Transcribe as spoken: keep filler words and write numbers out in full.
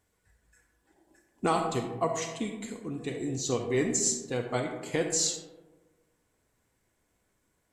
Nach dem Abstieg und der Insolvenz der beiden Cats.